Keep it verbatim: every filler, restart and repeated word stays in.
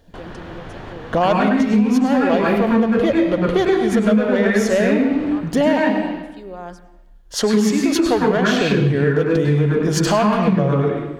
God redeems my life from the pit. The pit is another way of saying death. So we see this progression here that David is talking about